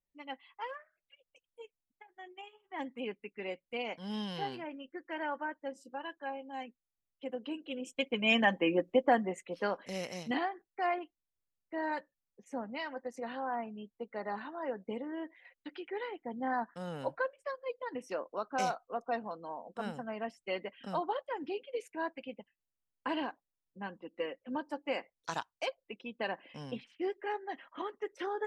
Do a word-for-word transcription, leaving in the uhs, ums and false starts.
なんか、ああ、帰ってきてたのね、なんて言ってくれて、う海ん。外に行くからおばあちゃんしばらく会えないけど元気にしててね、なんて言ってたんですけど、ええええ。何回か、そうね、私がハワイに行ってから、ハワイを出る時ぐらいかな、うん。おかみさんがいたんですよ。ええ。若若い方のおかみさんうん。がいらして、で、あ、うん。おばあちゃん元気ですかって聞いて、あら、なんて言って止まっちゃって、あら。えって聞いたら、1うん。週間前、ほんとちょうど